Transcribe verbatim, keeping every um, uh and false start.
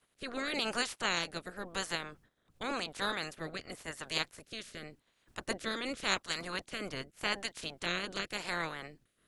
He wore an English flag over her bosom. Only Germans were witnesses of the execution, but the German chaplain who attended said that she died like a heroine.